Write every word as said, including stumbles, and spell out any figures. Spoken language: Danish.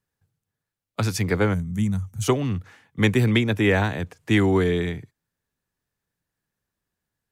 Og så tænker jeg, hvad mener personen? Men det, han mener, det er, at det er jo... Øh,